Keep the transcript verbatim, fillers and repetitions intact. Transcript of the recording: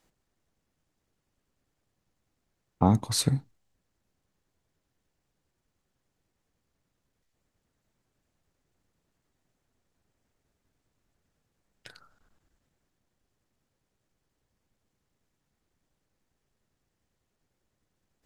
Ah, com certeza.